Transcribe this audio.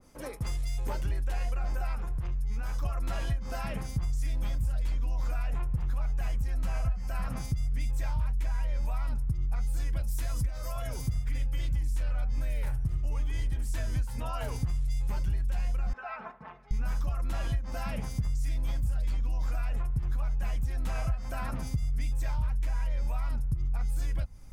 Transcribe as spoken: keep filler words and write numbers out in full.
Ты подлетай, братан, на корм налетай, синица и глухарь, хватайте на ротан. Витя, Ака, Иван отсыпят всех с горою. Крепитесь, родные, увидимся весною. Подлетай, братан, на корм налетай, синица и глухарь, хватайте на ротан. Витя, Ака, Иван отсыпят.